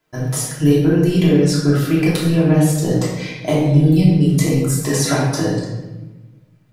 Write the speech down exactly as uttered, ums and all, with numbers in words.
Labor leaders were frequently arrested and union meetings disrupted.